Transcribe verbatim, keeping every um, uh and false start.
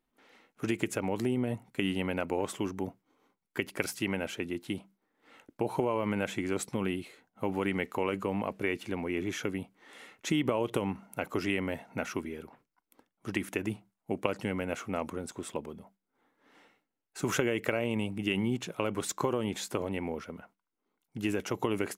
Vždy, keď sa modlíme, keď ideme na bohoslužbu, keď krstíme naše deti, pochovávame našich zosnulých, hovoríme kolegom a priateľom o Ježišovi, či iba o tom, ako žijeme našu vieru. Vždy vtedy uplatňujeme našu náboženskú slobodu. Sú však aj krajiny, kde nič alebo skoro nič z toho nemôžeme. Kde za čokoľvek